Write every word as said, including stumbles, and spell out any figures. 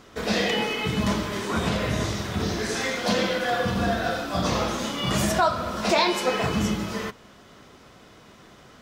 This is called dance workouts.